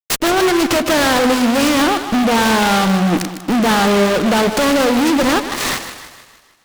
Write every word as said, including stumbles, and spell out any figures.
Té una miqueta la idea de, del, del to del llibre,